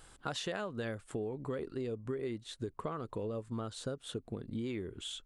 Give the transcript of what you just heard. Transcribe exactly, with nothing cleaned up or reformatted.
I shall therefore greatly abridge the chronicle of my subsequent years.